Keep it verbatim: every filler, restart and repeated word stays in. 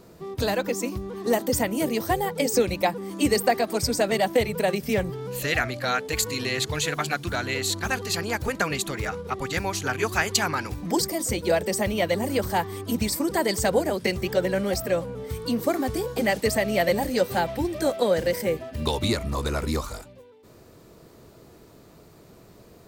Claro que sí. La artesanía riojana es única y destaca por su saber hacer y tradición. Cerámica, textiles, conservas naturales... Cada artesanía cuenta una historia. Apoyemos La Rioja hecha a mano. Busca el sello Artesanía de La Rioja y disfruta del sabor auténtico de lo nuestro. Infórmate en artesanía de la rioja punto org. Gobierno de La Rioja.